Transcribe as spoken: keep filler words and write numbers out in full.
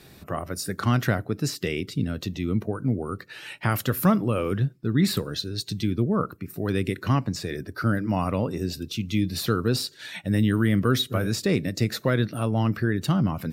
Profits that contract with the state, you know, to do important work, have to front load the resources to do the work before they get compensated. The current model is that you do the service and then you're reimbursed right. by the state. And it takes quite a, a long period of time often.